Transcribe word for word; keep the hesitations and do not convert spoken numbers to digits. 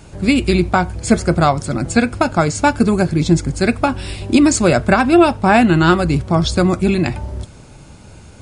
Vi ili pak Srpska pravoslavna crkva, kao i svaka druga hrišćanska crkva, ima svoja pravila, pa je na nama da ih poštujemo ili ne.